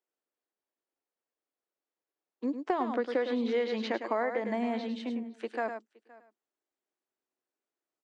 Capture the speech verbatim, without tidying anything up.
Então, porque hoje em dia a gente acorda, né? A gente fica